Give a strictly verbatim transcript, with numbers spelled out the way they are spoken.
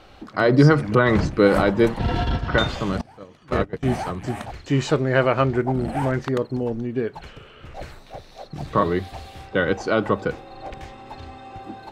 I do have planks, but I did craft some myself. Yeah, do, you, some. Do, do you suddenly have one hundred ninety odd more than you did? Probably. There, it's. I dropped it.